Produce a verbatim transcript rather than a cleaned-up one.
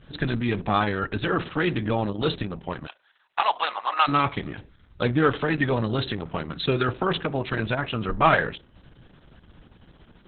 is going to be a buyer is they're afraid to go on a listing appointment. I don't blame them. I'm not knocking you. Like, they're afraid to go on a listing appointment. So their first couple of transactions are buyers.